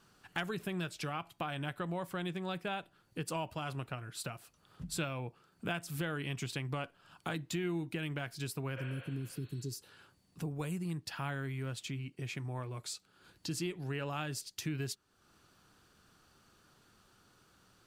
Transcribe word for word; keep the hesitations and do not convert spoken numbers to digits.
everything that's dropped by a necromorph or anything like that, it's all plasma cutter stuff. So that's very interesting. But I do, getting back to just the way the necromorphs look and just the way the entire U S G Ishimura looks, to see it realized to this